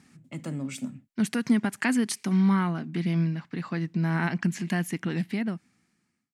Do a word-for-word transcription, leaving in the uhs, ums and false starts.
это нужно. Ну, что-то мне подсказывает, что мало беременных приходит на консультации к логопеду.